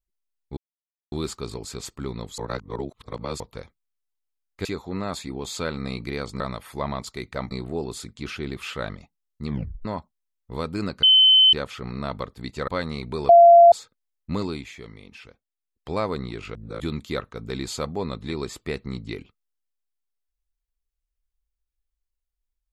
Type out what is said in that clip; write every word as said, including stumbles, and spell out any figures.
Высказался, сплюнув сорок Рабазоте. Всех у нас его сальные и грязные фламандской камы волосы кишели вшами. Но воды на взявшим на борт ветерпании было мыло еще меньше. Плавание же до Дюнкерка до Лиссабона длилось пять недель.